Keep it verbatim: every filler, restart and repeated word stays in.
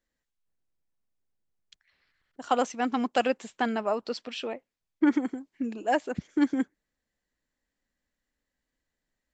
خلاص يبقى انت مضطر تستنى بقى وتصبر شوية. للأسف.